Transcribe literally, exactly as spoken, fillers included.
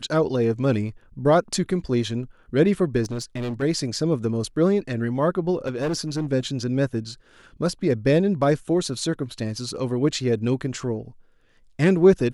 outlay of money, brought to completion, ready for business, and embracing some of the most brilliant and remarkable of Edison's inventions and methods, must be abandoned by force of circumstances over which he had no control. And with it,